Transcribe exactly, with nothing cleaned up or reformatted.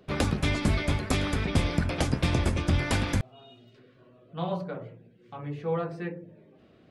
नमस्कार, आमी सौराग शेख